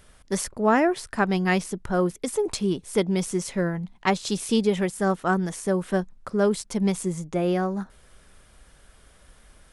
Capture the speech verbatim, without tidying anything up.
"The squire's coming, I suppose, isn't he?" said Missus Hearn, as she seated herself on the sofa close to Missus Dale.